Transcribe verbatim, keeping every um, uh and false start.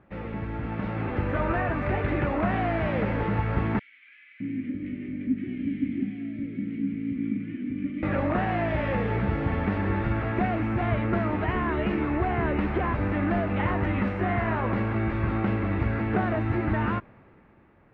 Don't let them take it away. Get away. They say move out, eat well. You got to look after yourself. But I see now.